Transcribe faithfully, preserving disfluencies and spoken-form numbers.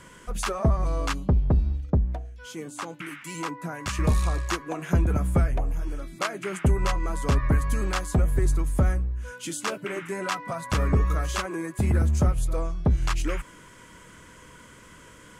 Upstar. She ain't sample it D in time. She love how I grip one hand and I fight. One hand and I fight. Just do not matter. Breast too nice and her face still fine. She slurping it day like pasta. Look how shiny the tea, that's trap star. She love